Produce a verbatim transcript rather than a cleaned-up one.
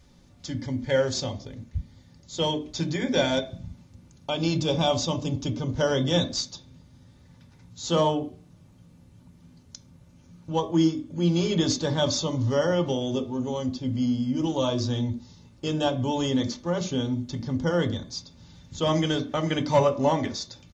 to compare something. So to do that, I need to have something to compare against. So what we, we need is to have some variable that we're going to be utilizing in that Boolean expression to compare against. So I'm going to I'm going to call it longest.